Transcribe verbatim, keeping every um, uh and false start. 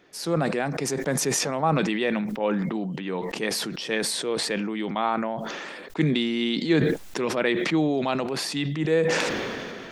Suona che anche se pensi che sia un umano ti viene un po' il dubbio che è successo, se è lui umano. Quindi io te lo farei più umano possibile